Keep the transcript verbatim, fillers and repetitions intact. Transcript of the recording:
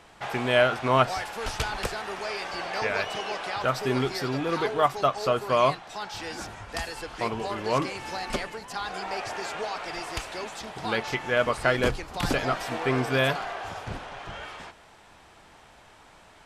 It's in there, that's nice. Right, first round is underway and you know yeah. what to look out Justin for looks here. a little bit roughed up so far. Punches. That is a big kind of what we want. Every time he makes this walk, it is his go-to punch. Leg kick there by Caleb, setting up some things there.